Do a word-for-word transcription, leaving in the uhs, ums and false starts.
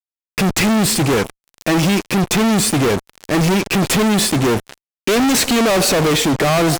continues to give, and he continues to give, and he continues to give. In the schema of salvation, God is